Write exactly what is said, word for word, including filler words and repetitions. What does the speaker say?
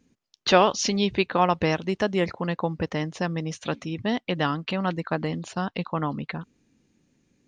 Ciò significò la perdita di alcune competenze amministrative ed anche una decadenza economica.